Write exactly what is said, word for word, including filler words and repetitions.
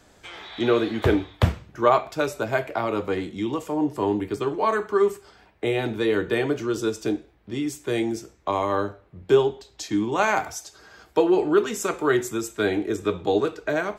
You know that you can drop test the heck out of a Ulefone phone because they're waterproof and they are damage resistant. These things are built to last. But what really separates this thing is the Bullet app